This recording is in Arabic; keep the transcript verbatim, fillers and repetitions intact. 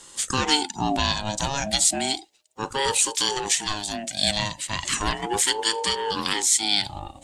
أفكاري بطور جسمي وببساطة مش لوزن تقيلة، فالحوار مفيد جدا للهيلثي